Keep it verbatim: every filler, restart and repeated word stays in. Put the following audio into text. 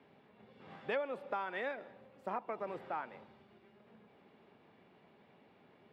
දෙවන ස්ථානය සහ ප්‍රථම ස්ථානය